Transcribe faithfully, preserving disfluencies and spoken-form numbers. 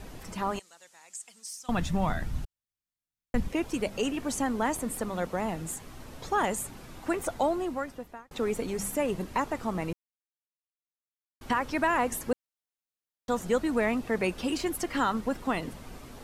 Italian leather bags, and so much more. And fifty to eighty percent less than similar brands. Plus, Quince only works with factories that use safe and ethical manufacturing. Pack your bags with essentials you'll be wearing for vacations to come with Quince.